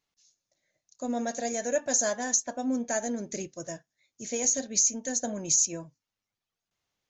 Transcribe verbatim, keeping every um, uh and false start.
Com a metralladora pesada estava muntada en un trípode, i feia servir cintes de munició.